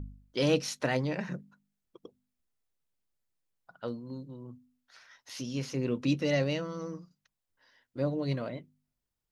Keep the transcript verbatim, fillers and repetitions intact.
Qué extraño. Au. Sí, ese grupito era medio, medio como que no, ¿eh?